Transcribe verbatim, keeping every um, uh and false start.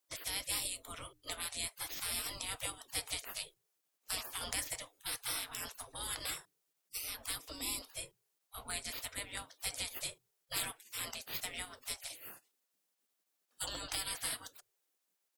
ziri ahaiguru nibareeta sayani y'eby'obutegyeki ensonga zirikukwata abantu boona eya gavumenti obwegyese bw'eby'obutegyeki n'okuhandiikisa eby'obutegyeki omu mbeera za buto